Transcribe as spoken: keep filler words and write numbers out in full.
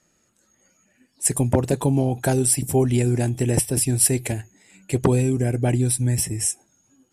Se comporta como caducifolia durante la estación seca, que puede durar varios meses.